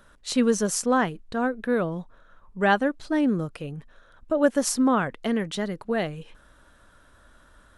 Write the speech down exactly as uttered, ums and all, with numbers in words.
She was a slight, dark girl, rather plain-looking, but with a smart, energetic way.